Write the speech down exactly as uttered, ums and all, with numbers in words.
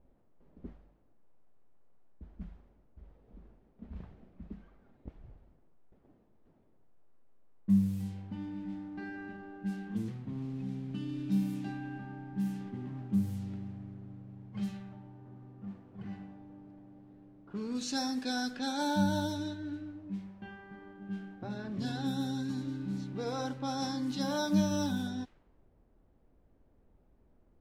Kusangkakan panas berpanjangan.